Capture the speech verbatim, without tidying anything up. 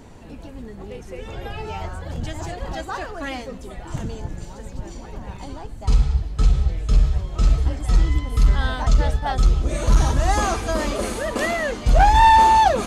You're giving the news. Yeah. Just to, just to print. I mean, just to, I like that. I just didn't even uh, trespassing.